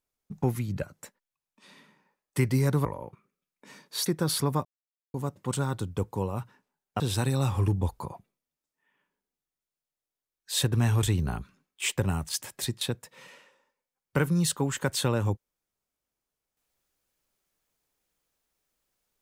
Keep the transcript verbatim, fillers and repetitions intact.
povídat. Ty diadovalo. Si ta slova opakovat pořád dokola a zaryla hluboko. sedmého října, čtrnáct třicet, první zkouška celého